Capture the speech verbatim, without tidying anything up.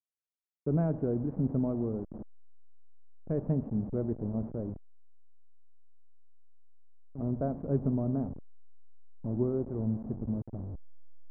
So now, Job, listen to my words. Pay attention to everything I say. I'm about to open my mouth. My words are on the tip of my tongue.